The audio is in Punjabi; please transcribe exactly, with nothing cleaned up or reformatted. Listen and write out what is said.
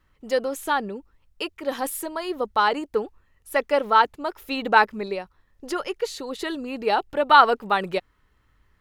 ਜਦੋਂ ਸਾਨੂੰ ਇੱਕ ਰਹੱਸਮਈ ਵਪਾਰੀ ਤੋਂ ਸਕਰਵਾਤਮਕ ਫੀਡਬੈਕ ਮਿਲਿਆ ਜੋ ਇੱਕ ਸੋਸ਼ਲ ਮੀਡੀਆ ਪ੍ਰਭਾਵਕ ਬਣ ਗਿਆ।